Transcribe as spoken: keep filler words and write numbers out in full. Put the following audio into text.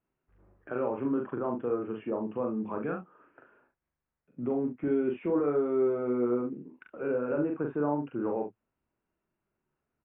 Alors, je me présente, je suis Antoine Braga. Donc, euh, sur le l'année précédente, je